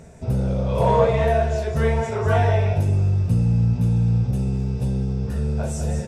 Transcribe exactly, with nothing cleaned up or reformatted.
Oh yeah, she brings the rain. I said